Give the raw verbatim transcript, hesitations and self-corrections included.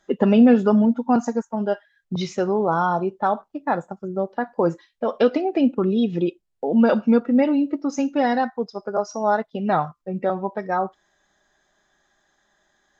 também me ajudou muito com essa questão da, de celular e tal, porque, cara, você tá fazendo outra coisa. Então, eu tenho um tempo livre, o meu, meu primeiro ímpeto sempre era, putz, vou pegar o celular aqui. Não, então eu vou pegar o